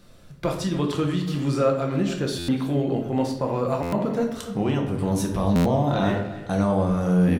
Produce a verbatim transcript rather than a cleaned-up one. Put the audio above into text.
Partie de votre vie qui vous a amené jusqu'à ce micro. On commence par Armand peut-être ? Oui, on peut commencer par moi. Allez. Alors, euh,